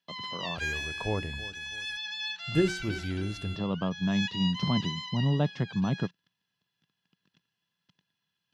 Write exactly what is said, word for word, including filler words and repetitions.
up for audio recording. This was used until about nineteen twenty, when electric microphones